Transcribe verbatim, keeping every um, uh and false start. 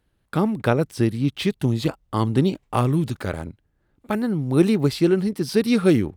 کم غلط ذٔریعہٕ چھ تہنٛز آمدنی آلودٕ کران؟ پننین مٲلی وسیلن ہٕندۍ ذٔریعہٕ ہٲیو۔